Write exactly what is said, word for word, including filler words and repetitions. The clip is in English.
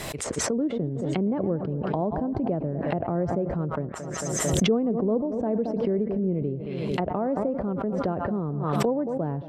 Solutions, and networking all come together at R S A Conference. Join a global cybersecurity community at r s a conference dot com forward slash